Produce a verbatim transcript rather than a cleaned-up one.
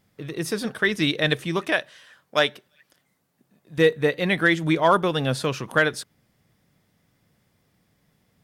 This isn't crazy. And if you look at like the the integration, we are building a social credit